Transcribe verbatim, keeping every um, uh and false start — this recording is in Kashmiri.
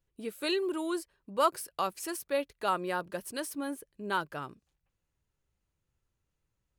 یہِ فِلم روٗز باکس آفسَس پٮ۪ٹھ کامیاب گژھنَس منٛز ناکام۔